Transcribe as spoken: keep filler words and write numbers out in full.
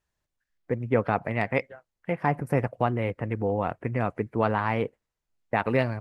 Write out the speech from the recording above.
เป็นเกี่ยวกับไอเนี่ยคล้ายคล้ายๆซูไซด์สควอดเลยทันนิโบอ่ะเป็นแบบเป็นตัวร้ายจากเรื่อง